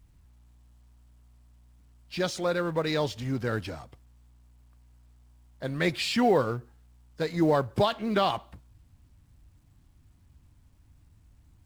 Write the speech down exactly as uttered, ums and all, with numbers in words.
Just let everybody else do their job. And make sure that you are buttoned up